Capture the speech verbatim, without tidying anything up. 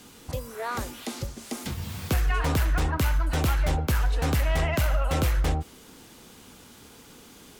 Imran,